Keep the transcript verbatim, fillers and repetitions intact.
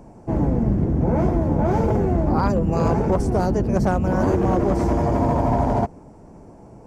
Ah, yung mga boss natin, kasama natin yung mga boss.